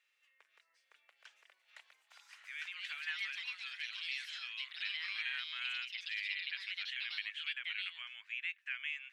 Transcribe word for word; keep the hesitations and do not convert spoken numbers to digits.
Y venimos hablando al fondo desde el comienzo del programa de la situación en Venezuela, pero nos vamos directamente